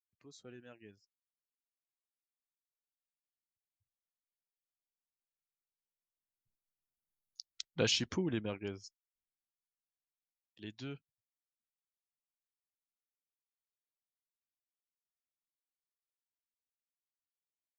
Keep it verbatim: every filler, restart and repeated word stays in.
pot, soit les merguez. La chipot ou les merguez? Les deux.